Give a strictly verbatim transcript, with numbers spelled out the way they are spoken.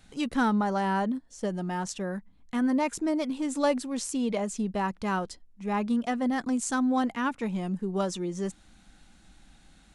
"You come, my lad," said the master, and the next minute his legs were seed as he backed out, dragging evidently someone after him who was resisting.